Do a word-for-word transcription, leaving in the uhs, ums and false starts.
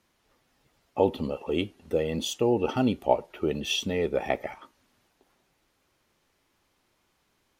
Ultimately, they installed a honeypot to ensnare the hacker.